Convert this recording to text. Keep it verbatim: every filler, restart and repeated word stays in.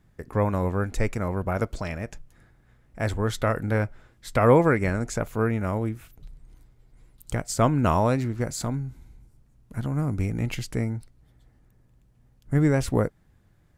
grown over and taken over by the planet, as we're starting to start over again, except for, you know, we've got some knowledge, we've got some, I don't know, it'd be an interesting, maybe that's what